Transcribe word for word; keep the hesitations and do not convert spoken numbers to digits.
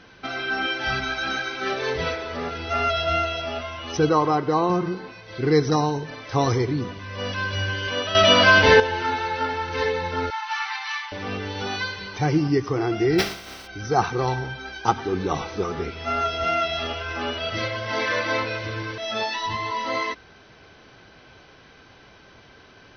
صدابردار رضا طاهری. تهیه کننده زهرا عبدالله زاده.